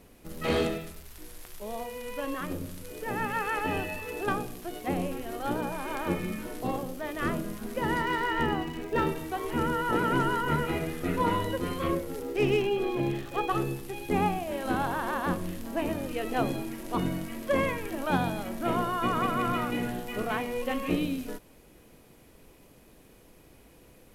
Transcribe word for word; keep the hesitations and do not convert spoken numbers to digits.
All the night girl loves a sailor. All the night girl loves a car. All the something about the sailor. Well, you know what sailors are. Bright and breezy.